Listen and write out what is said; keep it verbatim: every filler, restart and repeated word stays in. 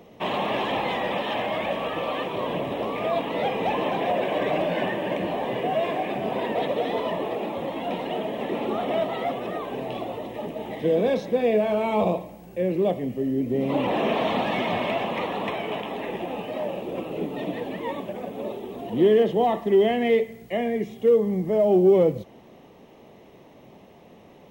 To this day, that owl is looking for you, Dean. You just walk through any any Steubenville woods,